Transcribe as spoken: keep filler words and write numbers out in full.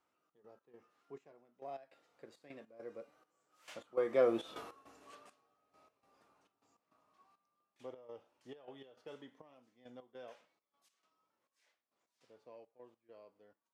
Right there. Wish I'd went black. Could have seen it better, but that's the way it goes. But uh, yeah, oh yeah, it's got to be primed again, no doubt. But that's all part of the job there.